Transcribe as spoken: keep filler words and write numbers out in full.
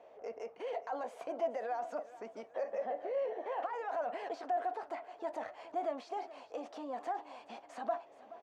Allah senden de razı olsun. Hadi bakalım ışıkları kapat da yatak. Ne demişler? Erken yatan sabah